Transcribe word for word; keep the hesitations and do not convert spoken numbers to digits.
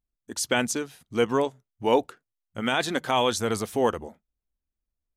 Expensive, liberal, woke? Imagine a college that is affordable.